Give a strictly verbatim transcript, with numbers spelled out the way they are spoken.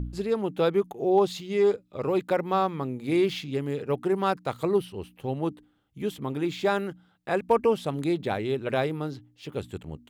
ذریعہ مُطٲبِق اوس یہِ رویکرما منگیش ییٚمہِ رویکرما تخلُص اوس تھوٚومُت، یُس منگلیشاہن الپاٹو سمگے جایہِ لڑایہِ منٛز شکست دِیُتمُت۔